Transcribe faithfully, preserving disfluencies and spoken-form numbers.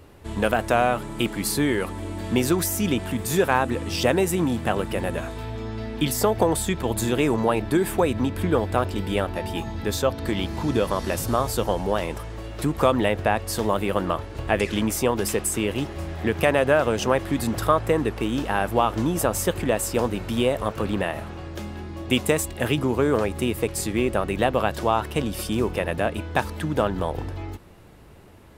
novateurs et plus sûrs, mais aussi les plus durables jamais émis par le Canada. Ils sont conçus pour durer au moins deux fois et demi plus longtemps que les billets en papier, de sorte que les coûts de remplacement seront moindres, tout comme l'impact sur l'environnement. Avec l'émission de cette série, le Canada rejoint plus d'une trentaine de pays à avoir mis en circulation des billets en polymère. Des tests rigoureux ont été effectués dans des laboratoires qualifiés au Canada et partout dans le monde.